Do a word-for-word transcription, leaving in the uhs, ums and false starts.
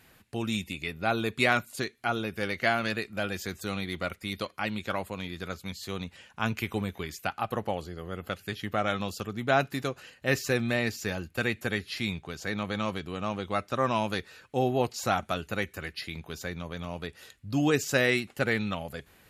politiche, dalle piazze alle telecamere, dalle sezioni di partito ai microfoni di trasmissioni anche come questa. A proposito, per partecipare al nostro dibattito, sms al tre tre cinque sei nove nove due nove quattro nove o WhatsApp al tre tre cinque sei nove nove due sei tre nove.